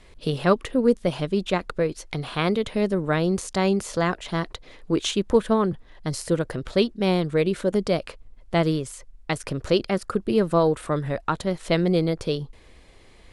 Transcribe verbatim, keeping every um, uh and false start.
He helped her with the heavy jackboots and handed her the rain-stained slouch hat, which she put on, and stood a complete man ready for the deck, that is, as complete as could be evolved from her utter femininity.